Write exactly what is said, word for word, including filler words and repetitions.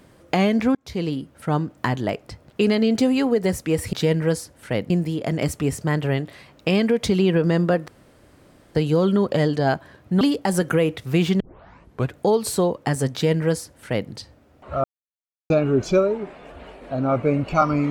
Andrew Tilley from Adelaide. In an interview with S B S generous friend Hindi and S B S Mandarin, Andrew Tilley remembered the Yolngu elder not only as a great visionary, but also as a generous friend. Uh, Andrew Tilley, and I've been coming